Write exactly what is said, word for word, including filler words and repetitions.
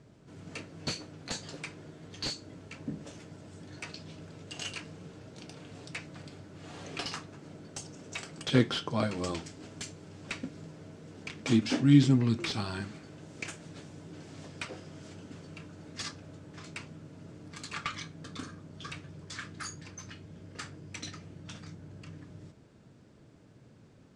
Ticks quite well. Keeps reasonable time.